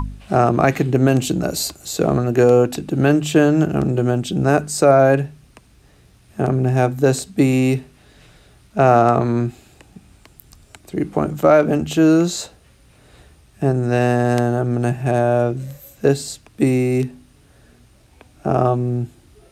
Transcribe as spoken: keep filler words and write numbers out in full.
um, I can dimension this. So I'm going to go to dimension, and I'm going to dimension that side, and I'm going to have this be um, three point five inches, and then I'm going to have this be um,